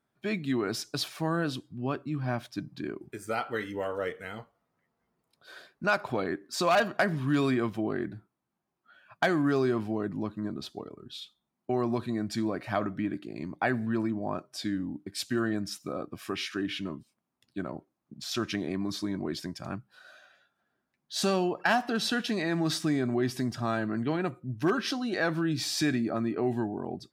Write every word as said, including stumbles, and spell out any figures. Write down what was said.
ambiguous as far as what you have to do. Is that where you are right now? Not quite. So I I really avoid I really avoid looking into spoilers or looking into like how to beat a game. I really want to experience the the frustration of, you know, searching aimlessly and wasting time. So after searching aimlessly and wasting time and going to virtually every city on the overworld,